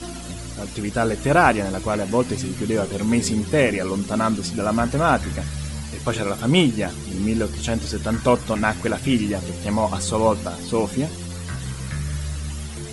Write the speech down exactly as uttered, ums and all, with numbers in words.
l'attività letteraria, nella quale a volte si richiudeva per mesi interi allontanandosi dalla matematica, e poi c'era la famiglia. Nel milleottocentosettantotto nacque la figlia, che chiamò a sua volta Sofia,